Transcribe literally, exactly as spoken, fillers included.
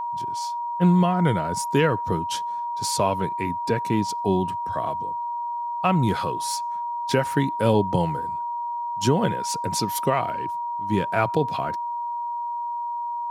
changes and modernize their approach to solving a decades-old problem. I'm your host, Jeffrey L. Bowman. Join us and subscribe via Apple Podcasts.